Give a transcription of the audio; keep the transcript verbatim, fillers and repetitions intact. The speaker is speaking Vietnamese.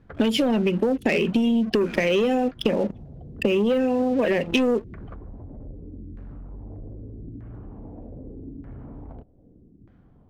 Nói chung là mình cũng phải đi từ cái uh, kiểu cái uh, gọi là ưu